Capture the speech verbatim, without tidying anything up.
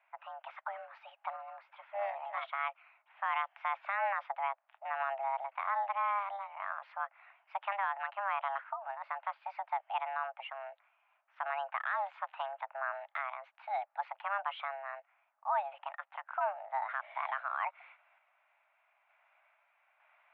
Jag tänker så, jag måste hitta någon, jag måste träffa mina så här. För att så här, sen, alltså du vet, när man blir lite äldre eller ja, så, så kan det vara att man kan vara i relation. Och sen plötsligt så typ är det någon person som man inte alls har tänkt att man är ens typ. Och så kan man bara känna, oj vilken attraktion vi hade eller har.